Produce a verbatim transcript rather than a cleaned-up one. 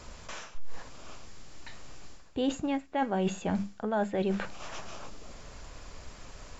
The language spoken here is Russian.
песня сдавайся лазарев